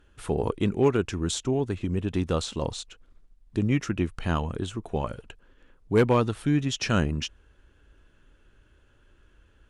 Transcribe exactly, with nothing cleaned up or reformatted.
For, in order to restore the humidity thus lost, the nutritive power is required, whereby the food is changed